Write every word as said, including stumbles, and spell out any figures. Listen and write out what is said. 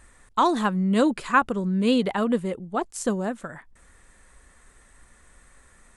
I'll have no capital made out of it whatsoever.